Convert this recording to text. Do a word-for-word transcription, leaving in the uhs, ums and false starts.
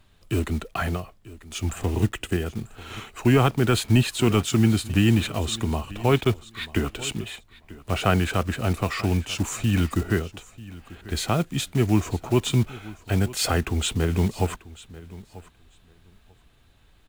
irgendeiner, zum Verrücktwerden. Früher hat mir das nichts oder zumindest wenig ausgemacht. Heute stört es mich. Wahrscheinlich habe ich einfach schon zu viel gehört. Deshalb ist mir wohl vor kurzem eine Zeitungsmeldung auf